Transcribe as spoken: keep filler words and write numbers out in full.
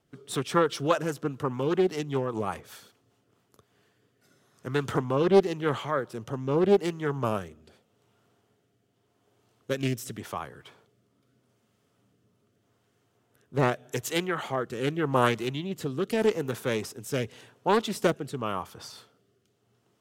So church, what has been promoted in your life and been promoted in your heart and promoted in your mind that needs to be fired? That it's in your heart, in your mind, and you need to look at it in the face and say, why don't you step into my office?